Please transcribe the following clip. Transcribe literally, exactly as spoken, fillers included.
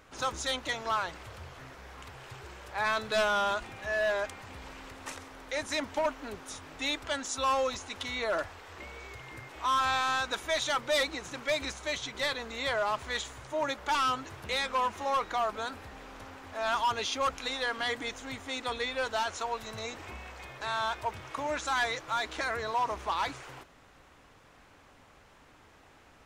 of sinking line. And uh, uh, it's important. Deep and slow is the key here. Uh, the fish are big. It's the biggest fish you get in the year. I fish forty pound Egor fluorocarbon uh, on a short leader, maybe three feet a leader. That's all you need. Uh, of course, I, I carry a lot of life.